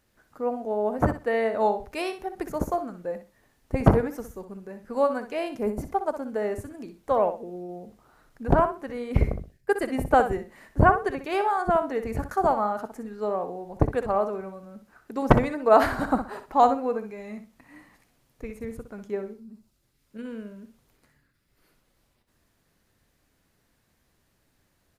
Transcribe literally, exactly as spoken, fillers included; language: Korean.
그런 거 했을 때 어 게임 팬픽 썼었는데 되게 재밌었어. 근데 그거는 게임 게시판 같은 데 쓰는 게 있더라고. 근데 사람들이 그치 비슷하지. 사람들이 게임하는 사람들이 되게 착하잖아. 같은 유저라고 막 댓글 달아주고 이러면은 너무 재밌는 거야. 반응 보는 게 되게 재밌었던 기억이 있네. 음